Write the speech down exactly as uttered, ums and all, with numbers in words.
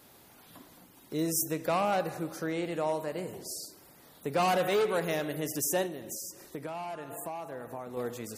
is the God who created all that is, the God of Abraham and his descendants, the God and Father of our Lord Jesus